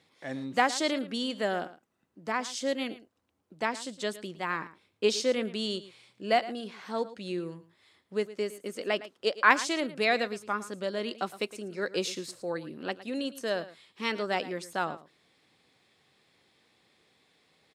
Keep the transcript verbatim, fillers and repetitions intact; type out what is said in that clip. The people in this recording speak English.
And that shouldn't be the, that shouldn't, that should just be that. It shouldn't be, let me help you with this. Is it like, it, I shouldn't bear the responsibility of fixing your issues for you. Like, you need to handle that yourself.